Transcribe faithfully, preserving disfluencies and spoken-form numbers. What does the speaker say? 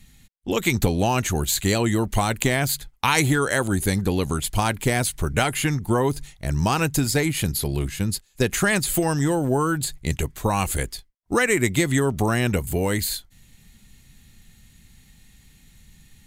Looking to launch or scale your podcast? I Hear Everything delivers podcast production, growth, and monetization solutions that transform your words into profit. Ready to give your brand a voice?